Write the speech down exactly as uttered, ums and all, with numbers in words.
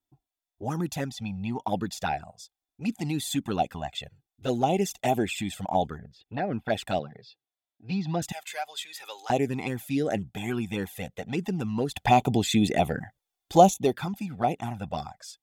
Warmer temps mean new Allbirds styles. Meet the new Superlight collection, the lightest ever shoes from Allbirds, now in fresh colors. These must-have travel shoes have a lighter-than-air feel and barely-there fit that made them the most packable shoes ever. Plus, they're comfy right out of the box.